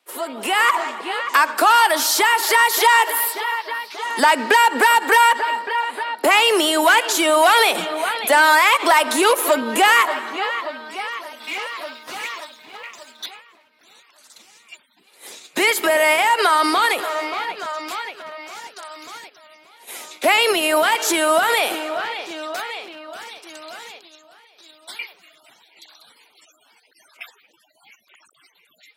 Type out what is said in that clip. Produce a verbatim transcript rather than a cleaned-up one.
Forgot, I call a shot, shot, shot. Like blah, blah, blah. Pay me what you want me. Don't act like you forgot. Bitch better have my money. Pay me what you want me.